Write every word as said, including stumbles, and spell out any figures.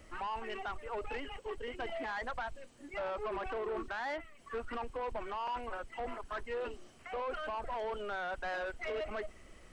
มองเรียนต่างที่โอทริสโอทริสจะใช้นะบ้านก็มาโชว์รวมได้คือขนมโกผมน้องทมกับมายืนโดยมองโอนแต่คือทำไม